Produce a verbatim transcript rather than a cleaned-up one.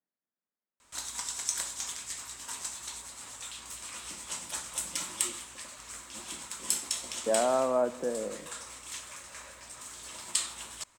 क्या बात है।